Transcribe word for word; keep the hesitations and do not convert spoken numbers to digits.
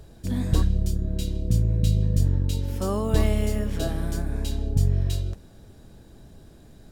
forever.